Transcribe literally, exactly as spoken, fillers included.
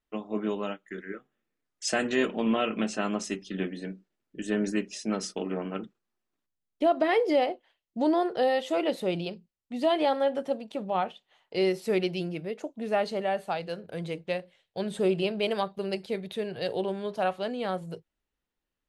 hobi olarak görüyor. Sence onlar mesela nasıl etkiliyor bizim? Üzerimizde etkisi nasıl oluyor onların? Ya bence bunun e, şöyle söyleyeyim. Güzel yanları da tabii ki var. E, söylediğin gibi. Çok güzel şeyler saydın. Öncelikle onu söyleyeyim. Benim aklımdaki bütün e, olumlu taraflarını yazdı,